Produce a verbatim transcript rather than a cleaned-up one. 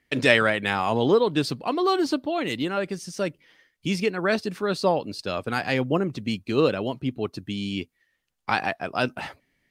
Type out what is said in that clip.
day right now. I'm a little dis I'm a little disappointed, you know, because it's like he's getting arrested for assault and stuff, and I, I want him to be good. I want people to be, I, I, I